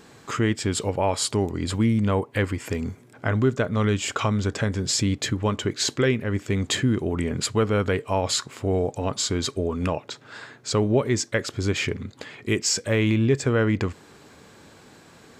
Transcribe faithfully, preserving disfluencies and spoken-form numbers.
creators of our stories, we know everything. And with that knowledge comes a tendency to want to explain everything to the audience, whether they ask for answers or not. So what is exposition? It's a literary device